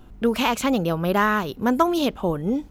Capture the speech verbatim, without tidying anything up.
ดูแค่แอคชั่นอย่างเดียวไม่ได้มันต้องมีเหตุผล